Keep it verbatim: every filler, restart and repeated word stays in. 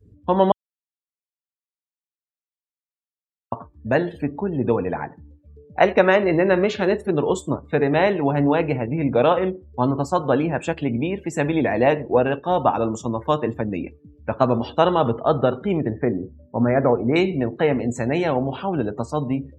هم بل في كل دول العالم. قال كمان إننا مش هندفن رؤوسنا في رمال وهنواجه هذه الجرائم وهنتصدى ليها بشكل كبير في سبيل العلاج والرقابة على المصنفات الفنية، رقابة محترمة بتقدر قيمة الفيلم وما يدعو إليه من قيم إنسانية ومحاولة للتصدي